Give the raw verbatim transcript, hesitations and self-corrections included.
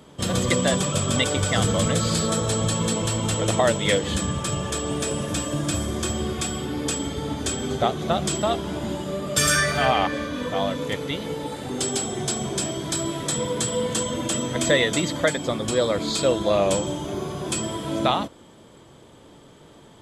Let's get that Nick account bonus for the heart of the ocean. Stop, stop, stop. Ah, one dollar fifty. I tell you, these credits on the wheel are so low. Stop.